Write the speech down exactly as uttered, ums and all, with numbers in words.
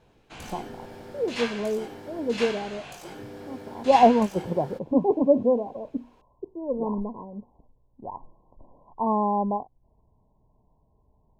Kind of. He was just late. He was good at it. Okay. Yeah, he wasn't good at it. He was good at it. He was running behind. Yeah. Um,